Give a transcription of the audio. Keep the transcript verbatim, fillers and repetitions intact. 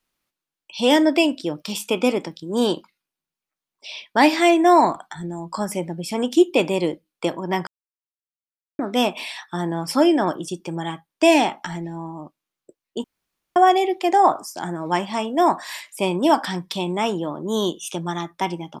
部屋の電気を消して出るときに、Wi-Fi の、あの、コンセントも一緒に切って出るって、おなんかので、あの、そういうのをいじってもらって、あの、い使われるけど、あの、Wi-Fi の線には関係ないようにしてもらったりだと